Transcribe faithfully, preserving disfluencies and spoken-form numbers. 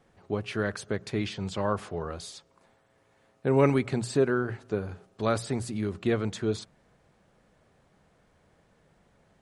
what your expectations are for us. And when we consider the blessings that you have given to us,